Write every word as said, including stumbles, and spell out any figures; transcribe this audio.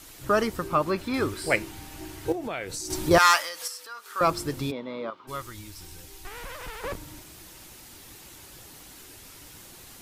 ready for public use. Wait, almost. Yeah, it still corrupts the D N A of whoever uses it.